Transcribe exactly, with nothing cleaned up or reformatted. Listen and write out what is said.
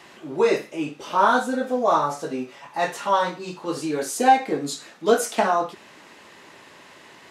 with a positive velocity at time equals zero seconds, let's calculate